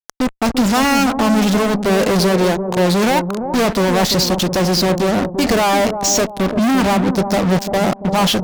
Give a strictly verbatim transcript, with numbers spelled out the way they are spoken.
А това, а между другото, е зодия Козирог, която във вашия случай тази зодия играе сектор на работата в вашата